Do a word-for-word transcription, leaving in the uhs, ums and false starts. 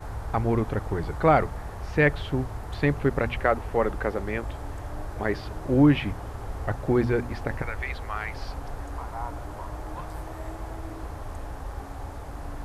amor outra coisa. Claro, sexo sempre foi praticado fora do casamento, mas hoje a coisa está cada vez mais